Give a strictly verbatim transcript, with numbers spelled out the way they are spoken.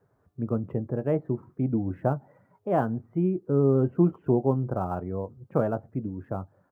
Mi concentrerei su fiducia e anzi, uhm, sul suo contrario, cioè la sfiducia.